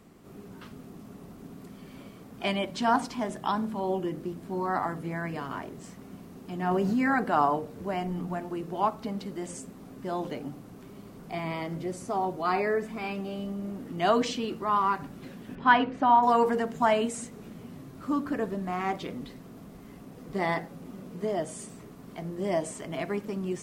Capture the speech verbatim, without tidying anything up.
And it just has unfolded before our very eyes. You know, a year ago, when, when we walked into this building and just saw wires hanging, no sheetrock, pipes all over the place, who could have imagined that this and this and everything you